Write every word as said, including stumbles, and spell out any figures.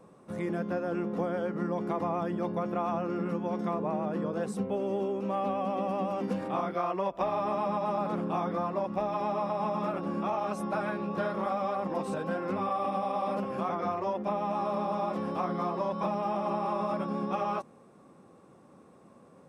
Jinete del pueblo, caballo cuatralbo, caballo de espuma, a galopar, a galopar, hasta enterrarlos en el mar, a galopar, a galopar.